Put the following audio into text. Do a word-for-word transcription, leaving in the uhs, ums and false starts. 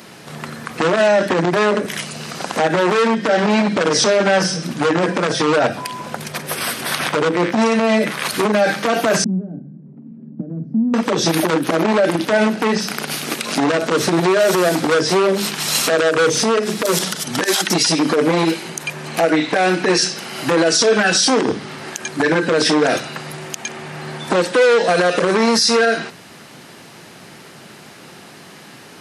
que va a atender a noventa mil personas de nuestra ciudad, pero que tiene una capacidad para ciento cincuenta mil habitantes y la posibilidad de ampliación para doscientos veinticinco mil habitantes de la zona sur de nuestra ciudad. Costó a la provincia